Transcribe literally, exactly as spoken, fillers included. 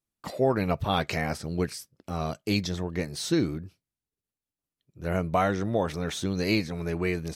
recording a podcast in which uh, agents were getting sued. They're having buyer's remorse, and they're suing the agent when they waived